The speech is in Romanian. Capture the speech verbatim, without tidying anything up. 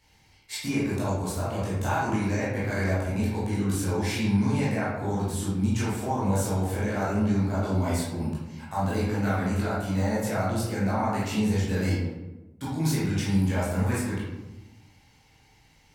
Știe cât au costat toate darurile pe care le-a primit copilul său și nu e de acord sub nicio formă să ofere la rândul un cadou mai scump. Andrei, când a venit la tine, ți-a adus chendama de cincizeci de lei. Tu cum să-i duci mingea asta? Nu vezi că